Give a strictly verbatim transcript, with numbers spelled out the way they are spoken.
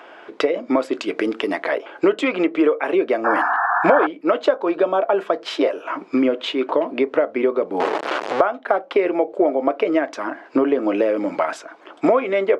te mosetie piny Kenya kae. Notiyo higni piero ariyo gi ang'wen. Moi nochako higa mar aluf achiel mia ochiko gi prabiriyo gaboro bang' ka ker mokwongo ma Kenyatta noleng'o lewe Mombasa. Moi ne